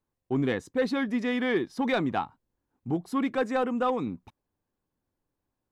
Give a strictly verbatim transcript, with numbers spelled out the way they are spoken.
오늘의 스페셜 디제이를 소개합니다. 목소리까지 아름다운